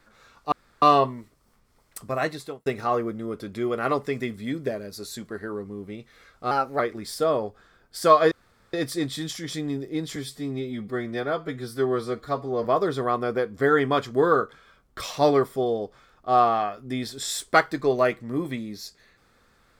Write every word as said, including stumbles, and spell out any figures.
Um, but I just don't think Hollywood knew what to do, and I don't think they viewed that as a superhero movie, uh, rightly so. So I, it's it's interesting interesting that you bring that up, because there was a couple of others around there that very much were colorful, uh, these spectacle-like movies